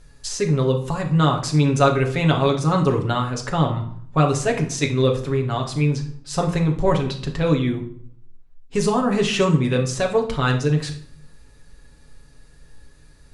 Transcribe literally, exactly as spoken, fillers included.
Signal of five knocks means Agrafena Alexandrovna has come, while the second signal of three knocks means something important to tell you. His Honor has shown me them several times and ex-